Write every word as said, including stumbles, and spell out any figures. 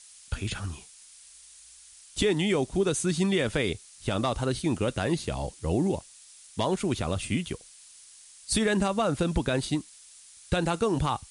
赔偿你。见女友哭得撕心裂肺，想到她的性格胆小柔弱，王树想了许久。虽然他万分不甘心，但他更怕